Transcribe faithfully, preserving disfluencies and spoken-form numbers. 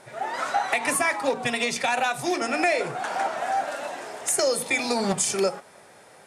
É que sai coppia che scarra a funo, non è? Sono spillucciola.